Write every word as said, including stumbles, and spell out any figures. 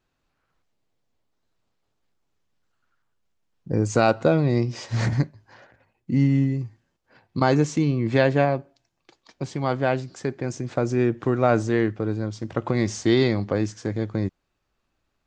Exatamente. E, mas assim, viajar, assim, uma viagem que você pensa em fazer por lazer, por exemplo, assim, para conhecer um país que você quer conhecer.